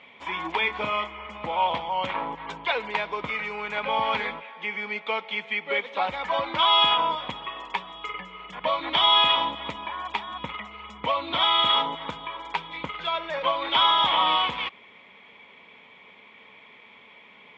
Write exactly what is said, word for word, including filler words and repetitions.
See you wake up, boy. Tell me I go give you in the morning. Give you me cocky for breakfast. Bono, bono, bono, bono.